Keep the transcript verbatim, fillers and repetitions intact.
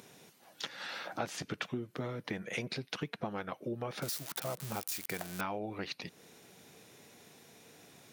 Als die Betrüger den Enkeltrick bei meiner Oma versucht haben, hat sie genau richtig